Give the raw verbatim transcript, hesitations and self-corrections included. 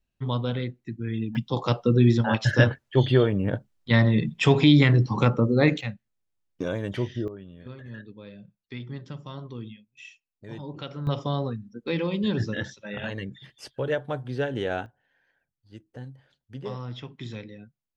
madara etti böyle. Bir tokatladı bizi maçta. Çok iyi oynuyor. Yani çok iyi yendi tokatladı derken. Aynen çok iyi oynuyor. İyi oynuyordu bayağı. Badminton falan da oynuyormuş. Evet. O kadınla falan oynadık. Öyle oynuyoruz ara sıra ya. Aynen. Spor yapmak güzel ya. Cidden. Bir de Aa çok güzel ya.